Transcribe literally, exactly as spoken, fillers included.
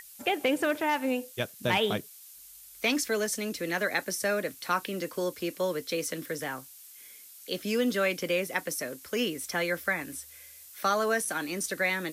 Good. Thanks so much for having me. Yep. Thanks. Bye. Bye. Thanks for listening to another episode of Talking to Cool People with Jason Frizzell. If you enjoyed today's episode, please tell your friends. Follow us on Instagram and